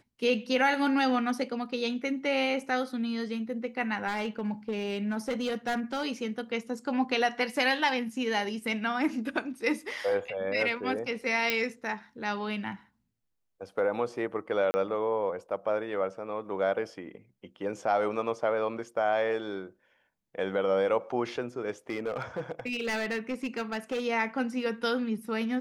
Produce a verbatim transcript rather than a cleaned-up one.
que quiero algo nuevo, no sé, como que ya intenté Estados Unidos, ya intenté Canadá y como que no se dio tanto y siento que esta es como que la tercera es la vencida, dice, ¿no? Entonces, Puede ser, esperemos sí. que sea esta la buena. Esperemos sí, porque la verdad luego está padre llevarse a nuevos lugares y, y quién sabe, uno no sabe dónde está el, el verdadero push en su destino. Sí, la verdad que sí, capaz que ya consigo todos mis sueños